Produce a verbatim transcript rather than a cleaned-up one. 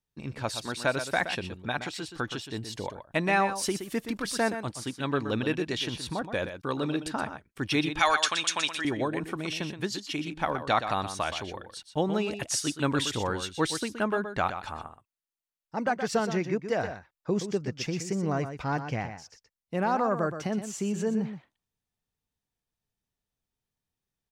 in customer satisfaction with mattresses purchased in-store. And now, save fifty percent on Sleep Number Limited Edition Smart Bed for a limited time. For J D Power twenty twenty-three award information, visit j d power dot com slash awards. Only at Sleep Number stores or sleep number dot com. I'm Doctor Sanjay Gupta, host of the Chasing Life podcast. In honor of our tenth season,